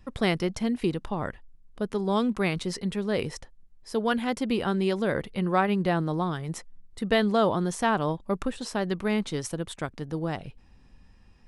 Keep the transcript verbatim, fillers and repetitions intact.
were planted ten feet apart, but the long branches interlaced, so one had to be on the alert in riding down the lines to bend low on the saddle or push aside the branches that obstructed the way.